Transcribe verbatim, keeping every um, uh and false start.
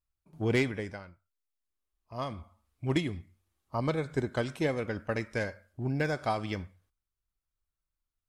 ஒரே விடைதான். ஆம், முடியும். அமரர் திரு கல்கி அவர்கள் படைத்த உன்னத காவியம்